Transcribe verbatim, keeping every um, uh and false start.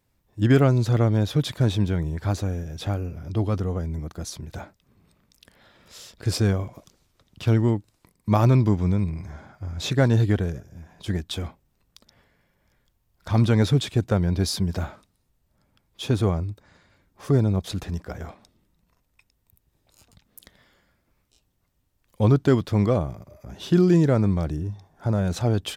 이별한 사람의 솔직한 심정이 가사에 잘 녹아들어가 있는 것 같습니다. 글쎄요, 결국 많은 부분은 시간이 해결해 주겠죠. 감정에 솔직했다면 됐습니다. 최소한 후회는 없을 테니까요. 어느 때부턴가 힐링이라는 말이 하나의 사회